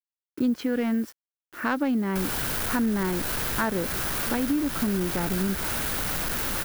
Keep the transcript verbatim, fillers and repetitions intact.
Insurance, हा बायनाय, फाननाय आरो बायदि रोखोमनि दारिमिन।